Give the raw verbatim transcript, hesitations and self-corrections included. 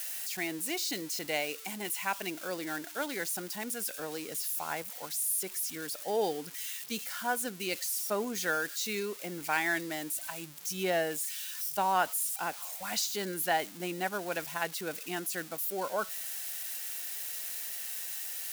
transition today, and it's happening earlier and earlier, sometimes as early as five or six years old, because of the exposure to environments, ideas, thoughts, uh, questions that they never would have had to have answered before, or